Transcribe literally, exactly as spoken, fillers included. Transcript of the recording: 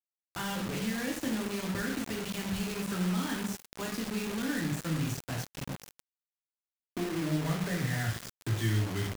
Uh, Harris and O'Neill Burke have been campaigning for months. What did we learn from these questions? Well, one thing has to do with